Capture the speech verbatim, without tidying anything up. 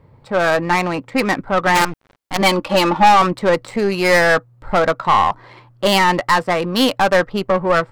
to a nine-week treatment program and then came home to a two-year protocol. And as I meet other people who are